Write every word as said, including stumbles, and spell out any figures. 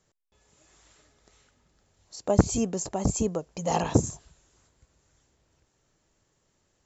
спасибо спасибо пидарас